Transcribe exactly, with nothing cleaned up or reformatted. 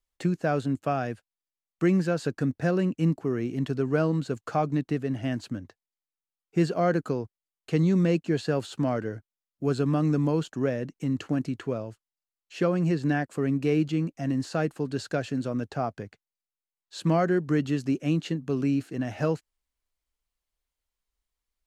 two thousand five, brings us a compelling inquiry into the realms of cognitive enhancement. His article, Can You Make Yourself Smarter?, was among the most read in twenty twelve, showing his knack for engaging and insightful discussions on the topic. Smarter bridges the ancient belief in a healthy